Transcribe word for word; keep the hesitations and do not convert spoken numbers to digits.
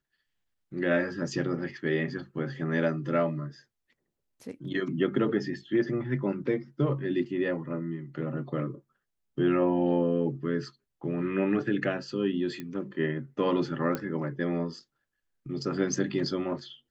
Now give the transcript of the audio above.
Gracias a ciertas experiencias, pues generan traumas. Sí. Yo, yo creo que si estuviese en ese contexto, elegiría borrar mi peor recuerdo. Pero, pues, como no, no es el caso, y yo siento que todos los errores que cometemos nos hacen ser quien somos